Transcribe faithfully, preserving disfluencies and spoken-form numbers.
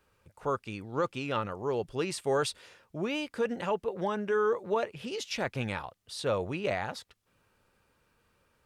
Quirky rookie on a rural police force, we couldn't help but wonder what he's checking out. So we asked,